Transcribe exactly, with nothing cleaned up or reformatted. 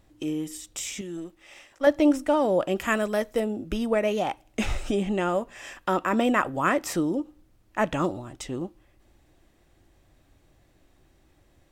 is to let things go and kind of let them be where they at. You know, um, I may not want to. I don't want to.